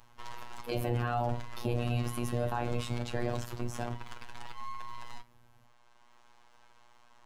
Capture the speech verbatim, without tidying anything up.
If and how can you use these new evaluation materials to do so?